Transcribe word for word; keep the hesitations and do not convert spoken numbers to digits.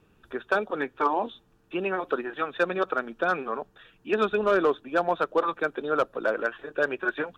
que están conectados tienen autorización, se han venido tramitando, ¿no? Y eso es uno de los, digamos, acuerdos que han tenido la, la, la Junta de Administración